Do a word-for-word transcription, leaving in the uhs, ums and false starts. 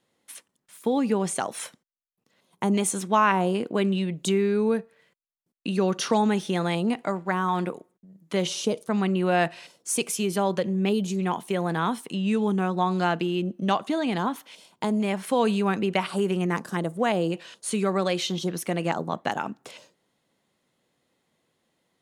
for yourself. And this is why when you do your trauma healing around the shit from when you were six years old that made you not feel enough, you will no longer be not feeling enough, and therefore you won't be behaving in that kind of way. So your relationship is going to get a lot better.